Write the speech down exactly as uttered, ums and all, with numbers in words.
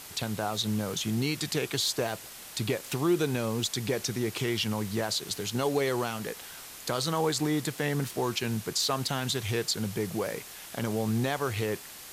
ten thousand no's. You need to take a step to get through the no's to get to the occasional yeses. There's no way around it. Doesn't always lead to fame and fortune, but sometimes it hits in a big way. And it will never hit